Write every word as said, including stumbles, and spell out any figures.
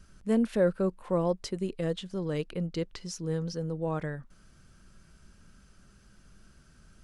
Then Ferko crawled to the edge of the lake and dipped his limbs in the water.